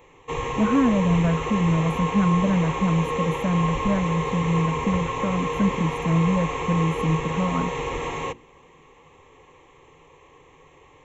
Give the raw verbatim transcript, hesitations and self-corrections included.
Det här är den version av vad som hände den där hemska decemberkvällen tjugohundrafjorton som Christian ger till polisen i förhör.